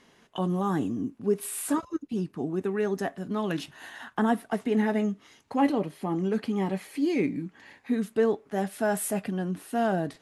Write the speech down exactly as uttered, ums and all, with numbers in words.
online with some people with a real depth of knowledge. And I've, I've been having quite a lot of fun looking at a few who've built their first, second and third